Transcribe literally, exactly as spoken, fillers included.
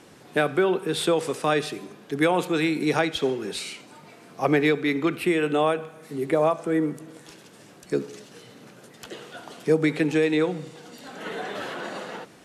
Now, Bill is self-effacing. To be honest with you, he hates all this. I mean, he'll be in good cheer tonight, and you go up to him, he'll, he'll be congenial.